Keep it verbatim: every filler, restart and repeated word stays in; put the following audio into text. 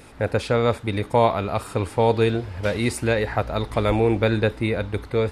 نتشرف بلقاء الأخ الفاضل رئيس لائحة القلمون بلدتي الدكتور